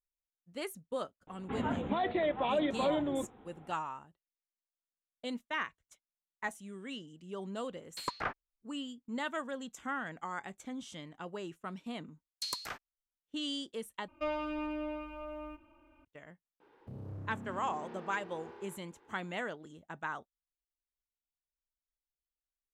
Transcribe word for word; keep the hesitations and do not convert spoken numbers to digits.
This book on women begins with God. In fact, as you read, you'll notice we never really turn our attention away from him. He is at After all, the Bible isn't primarily about